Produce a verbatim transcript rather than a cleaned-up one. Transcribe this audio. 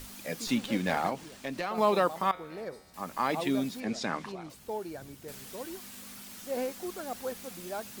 at C Q Now and download our podcast on iTunes and SoundCloud.